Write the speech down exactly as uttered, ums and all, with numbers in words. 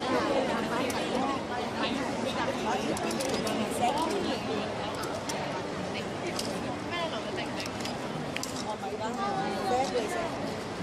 แม่เราจะแต่งแม่เลย